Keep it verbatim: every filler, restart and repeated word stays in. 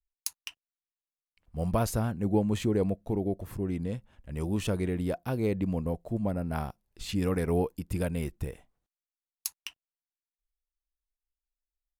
Mombasa nĩguo mũciĩ ũrĩa mũkũrũ gũkũ bũrũri-inĩ na nĩ ũgucagĩrĩria agendi mũno kumana na ciĩrorerwo itiganĩte.